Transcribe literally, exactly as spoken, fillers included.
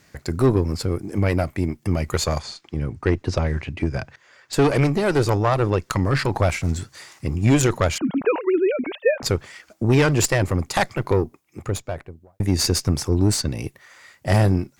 to Google, and so it might not be Microsoft's, you know, great desire to do that. So, I mean, there, there's a lot of like commercial questions and user questions. We don't really understand. So we understand from a technical perspective why these systems hallucinate. And